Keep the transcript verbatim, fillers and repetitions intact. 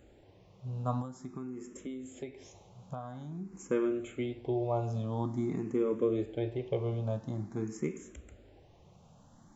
Number sequence is T six nine seven three two one zero D and date of birth is twenty February nineteen thirty-six.